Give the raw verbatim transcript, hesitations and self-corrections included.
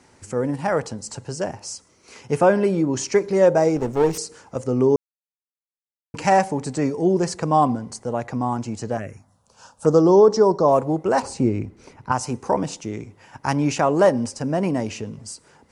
for an inheritance to possess. If only you will strictly obey the voice of the Lord, be careful to do all this commandment that I command you today. For the Lord your God will bless you, as he promised you, and you shall lend to many nations,